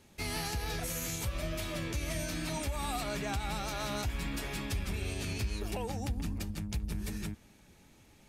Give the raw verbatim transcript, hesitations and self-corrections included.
In the water, me hold.